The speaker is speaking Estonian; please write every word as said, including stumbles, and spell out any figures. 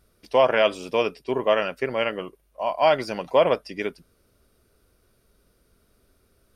virtuaalreaalsuse toodete turg areneb firma hinnangul aeglasemalt kui arvati, kirjutab